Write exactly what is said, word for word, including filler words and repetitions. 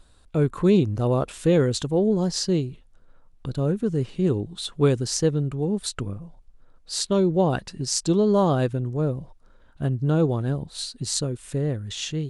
O Queen, thou art fairest of all I see, but over the hills where the seven dwarfs dwell, Snow White is still alive and well, and no one else is so fair as she.